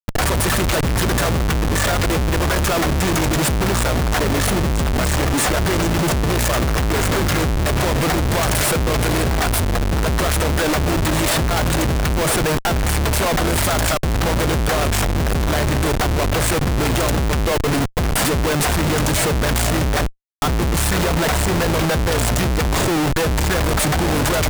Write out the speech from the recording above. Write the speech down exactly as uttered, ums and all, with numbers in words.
Seven to do rap